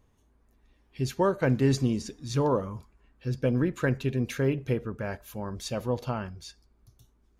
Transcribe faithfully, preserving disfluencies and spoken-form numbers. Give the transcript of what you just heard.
His work on Disney's "Zorro" has been reprinted in trade paperback form several times.